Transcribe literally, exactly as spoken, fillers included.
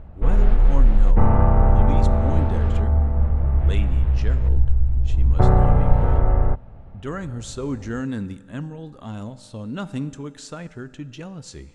Whether or no Louise Poindexter, Lady Gerald, she must now be called, during her sojourn in the Emerald Isle saw nothing to excite her to jealousy.